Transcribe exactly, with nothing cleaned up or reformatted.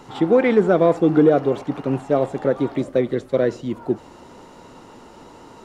чего реализовал свой галиадорский потенциал, сократив представительство России в Кубке.